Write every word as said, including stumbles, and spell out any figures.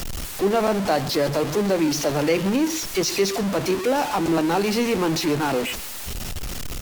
Un avantatge del punt de vista de Leibniz és que és compatible amb l'anàlisi dimensional.